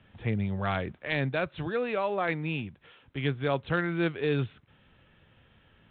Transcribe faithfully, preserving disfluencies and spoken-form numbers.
entertaining ride. And that's really all I need, because the alternative is